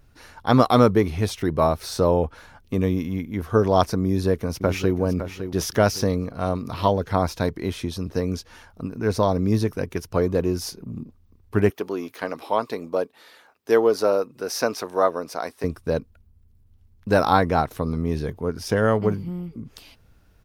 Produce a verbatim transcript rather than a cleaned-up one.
I'm a, I'm a big history buff, so you know you, you've heard lots of music, and especially music, when especially discussing um, Holocaust type issues and things. There's a lot of music that gets played that is predictably kind of haunting, but there was a the sense of reverence I think that that I got from the music. What Sarah? What? Mm-hmm.